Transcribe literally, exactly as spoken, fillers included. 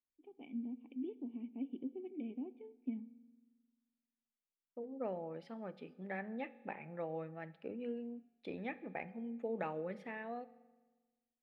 Các bạn đã phải biết và phải phải hiểu cái vấn đề đó chứ nhỉ? Đúng rồi, xong rồi chị cũng đã nhắc bạn rồi mà kiểu như chị nhắc mà bạn không vô đầu hay sao á.